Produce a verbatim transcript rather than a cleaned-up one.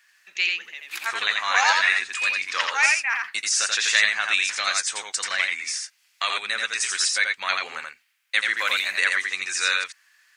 date with him. You have Fully high donated twenty dollars. Right now. It's such a shame how these guys talk to ladies. I would never disrespect my woman. Everybody and everything deserves